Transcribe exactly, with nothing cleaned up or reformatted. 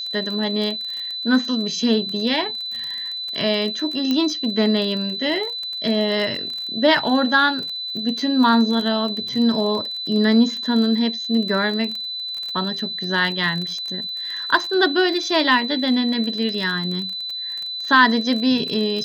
istedim hani nasıl bir şey diye. Eee, çok ilginç bir deneyimdi, eee, ve oradan bütün manzara, bütün o Yunanistan'ın hepsini görmek bana çok güzel gelmişti. Aslında böyle şeyler de denenebilir yani. Sadece bir, eee